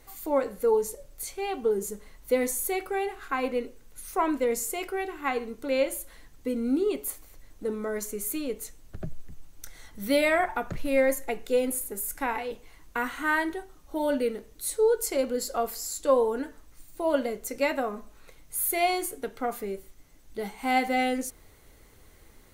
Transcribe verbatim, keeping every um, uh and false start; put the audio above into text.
for those tables, their sacred hiding from their sacred hiding place beneath the mercy seat. There appears against the sky a hand holding two tables of stone folded together. Says the prophet, the heavens